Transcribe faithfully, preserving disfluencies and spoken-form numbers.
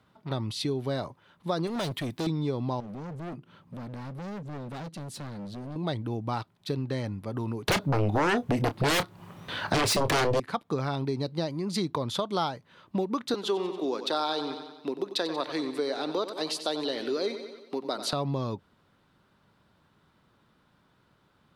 nằm siêu vẹo, và những mảnh thủy tinh nhiều màu vỡ vụn và đá vỡ vương vãi trên sàn giữa những mảnh đồ bạc, chân đèn và đồ nội thất bằng gỗ bị đập nát. Anh xin than đi khắp cửa hàng để nhặt nhạnh những gì còn sót lại. Một bức chân dung của cha anh, một bức tranh hoạt hình về Albert Einstein lẻ lưỡi, một bản sao mờ